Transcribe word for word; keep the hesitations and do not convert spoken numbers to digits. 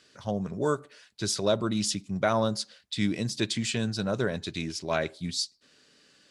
home and work, to celebrities seeking balance, to institutions and other entities like you